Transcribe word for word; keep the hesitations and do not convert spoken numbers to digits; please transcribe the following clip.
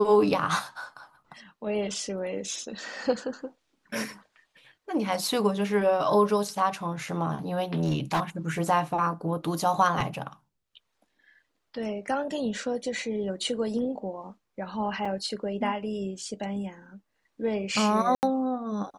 优雅。我也是，我也是。那你还去过就是欧洲其他城市吗？因为你当时不是在法国读交换来着。对，刚刚跟你说就是有去过英国，然后还有去过意大利、西班牙、瑞士。哦，